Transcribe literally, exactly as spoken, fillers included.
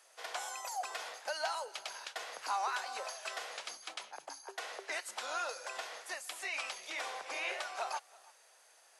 Hello, how are you? It's good to see you here.